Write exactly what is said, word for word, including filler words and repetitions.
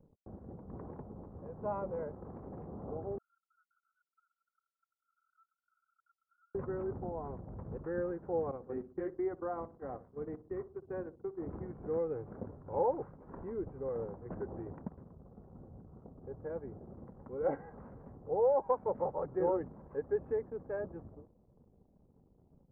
It's on there. The whole they barely pull on them. They barely pull on them. But it could be a brown trout. When he shakes his head, it could be a huge northern. Oh, huge northern. It could be. It's heavy. Whatever. Oh, dude. So if it shakes its head, just